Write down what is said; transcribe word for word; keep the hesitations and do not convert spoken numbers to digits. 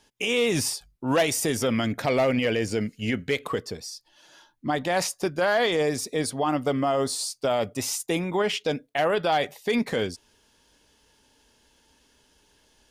Is racism and colonialism ubiquitous? My guest today is, is one of the most uh, distinguished and erudite thinkers.